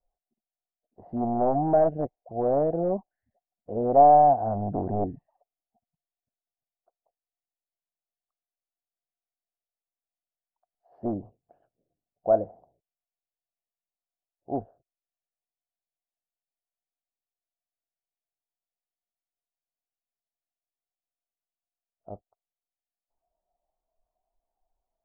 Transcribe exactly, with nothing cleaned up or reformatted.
si no mal recuerdo, era Anduril. Sí, ¿cuál es? Uf, ok,